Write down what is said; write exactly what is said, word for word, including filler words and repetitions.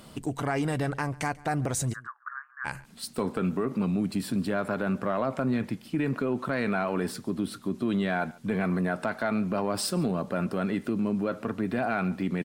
Ukraina dan angkatan bersenjata. Stoltenberg memuji senjata dan peralatan yang dikirim ke Ukraina oleh sekutu-sekutunya dengan menyatakan bahwa semua bantuan itu membuat perbedaan di medan